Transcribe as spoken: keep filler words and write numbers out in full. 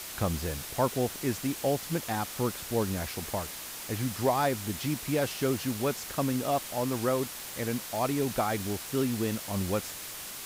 comes in. Parkwolf is the ultimate app for exploring national parks. As you drive, the G P S shows you what's coming up on the road, and an audio guide will fill you in on what's